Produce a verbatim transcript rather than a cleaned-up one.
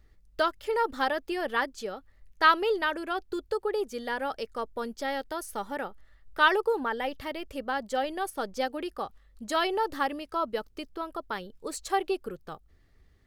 ଦକ୍ଷିଣ ଭାରତୀୟ ରାଜ୍ୟ ତାମିଲନାଡୁର ତୁତୁକୁଡି ଜିଲ୍ଲାର ଏକ ପଞ୍ଚାୟତ ସହର କାଲୁଗୁମାଲାଇ ଠାରେ ଥିବା ଜୈନ ଶଯ୍ୟାଗୁଡ଼ିକ ଜୈନ ଧାର୍ମିକ ବ୍ୟକ୍ତିତ୍ୱଙ୍କ ପାଇଁ ଉତ୍ସର୍ଗୀକୃତ ।